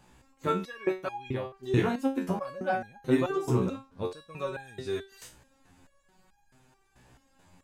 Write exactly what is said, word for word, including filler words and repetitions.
견제를 했다 오히려 예. 이런 해석들이 더 많은 거 아니에요? 결과적으로는 예, 어쨌든 간에 이제